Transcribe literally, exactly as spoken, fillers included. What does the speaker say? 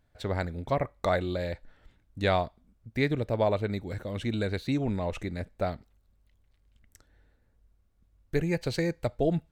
Se vähän niin kuin karkkailee, ja tietyllä tavalla se niin kuin ehkä on silleen se siunauskin, että periaatteessa se, että Pomp